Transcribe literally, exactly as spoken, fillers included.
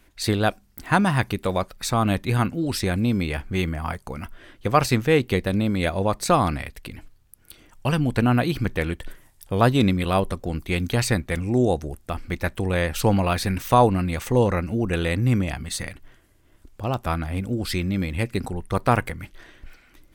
Sillä hämähäkit ovat saaneet ihan uusia nimiä viime aikoina, ja varsin veikeitä nimiä ovat saaneetkin. Olen muuten aina ihmetellyt lajinimilautakuntien jäsenten luovuutta, mitä tulee suomalaisen faunan ja floran uudelleen nimeämiseen. Palataan näihin uusiin nimiin hetken kuluttua tarkemmin.